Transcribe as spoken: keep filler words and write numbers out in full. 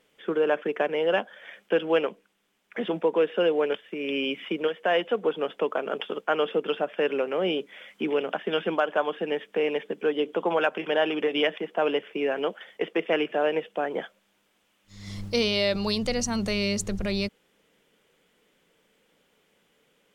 sur del África negra. Entonces, bueno, es un poco eso de, bueno, si si no está hecho, pues nos toca a, nos, a nosotros hacerlo, ¿no? Y, y bueno, así nos embarcamos en este en este proyecto como la primera librería así establecida, ¿no? Especializada en España. Eh, muy interesante este proyecto.